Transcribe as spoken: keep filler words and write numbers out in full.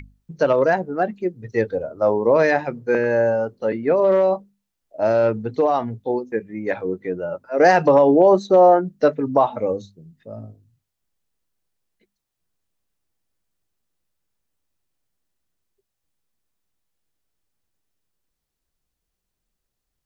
انت لو رايح بمركب بتغرق، لو رايح بطيارة آه، بتقع من قوة الريح وكده، رايح بغواصة انت في البحر اصلا ف...